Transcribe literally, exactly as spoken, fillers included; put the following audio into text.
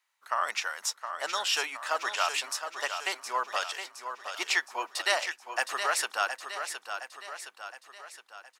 car insurance, car insurance, and they'll show you coverage options you coverage that fit your budget. Your budget. Get your quote today at progressive dot com.